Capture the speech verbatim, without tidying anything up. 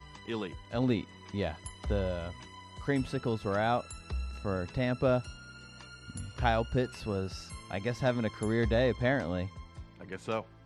Elite. Elite, yeah. The creamsicles were out for Tampa. Kyle Pitts was, I guess, having a career day, apparently. I guess so.